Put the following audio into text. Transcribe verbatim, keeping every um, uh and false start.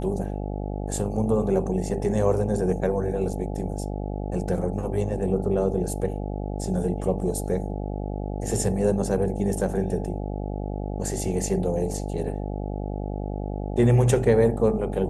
tortura. Es un mundo donde la policía tiene órdenes de dejar morir a las víctimas. El terror no viene del otro lado del espejo, sino del propio espejo. Es ese miedo a no saber quién está frente a ti, o si sigue siendo él siquiera. Tiene mucho que ver con lo que